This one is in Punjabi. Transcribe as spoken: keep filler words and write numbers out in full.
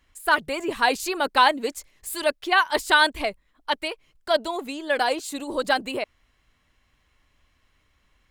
ਸਾਡੇ ਰਿਹਾਇਸ਼ੀ ਮਕਾਨ ਵਿੱਚ ਸੁਰੱਖਿਆ ਅਸ਼ਾਂਤ ਹੈ ਅਤੇ ਕਦੋਂ ਵੀ ਲੜਾਈ ਸ਼ੁਰੂ ਹੋ ਜਾਂਦੀ ਹੈ।